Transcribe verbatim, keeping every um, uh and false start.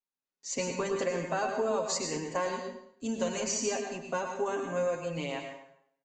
Se encuentra en Papua Occidental, Indonesia y Papua Nueva Guinea.